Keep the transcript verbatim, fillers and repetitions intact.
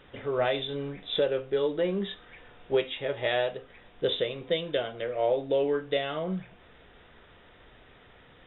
Horizon set of buildings which have had the same thing done. They're all lowered down.